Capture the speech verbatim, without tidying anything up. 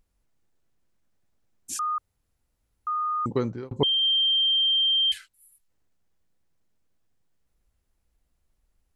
cincuenta y dos por